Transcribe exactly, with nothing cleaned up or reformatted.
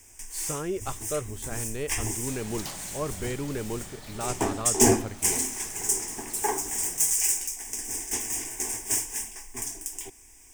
سائیں اختر حسین نے اندرون ملک اور بیرون ملک لاتعداد سفر کیے۔